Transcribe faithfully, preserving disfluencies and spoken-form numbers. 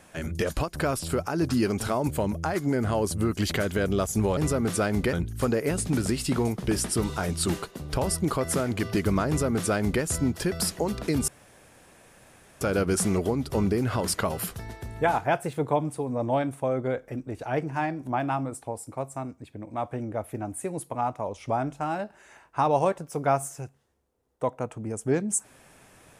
Der Podcast für alle, die ihren Traum vom eigenen Haus Wirklichkeit werden lassen wollen. Gemeinsam mit seinen Gästen, von der ersten Besichtigung bis zum Einzug. Thorsten Kotzan gibt dir gemeinsam mit seinen Gästen Tipps und Insiderwissen rund um den Hauskauf. Ja, herzlich willkommen zu unserer neuen Folge Endlich Eigenheim. Mein Name ist Thorsten Kotzan, ich bin unabhängiger Finanzierungsberater aus Schwalmtal. Habe heute zu Gast Doktor Tobias Wilms.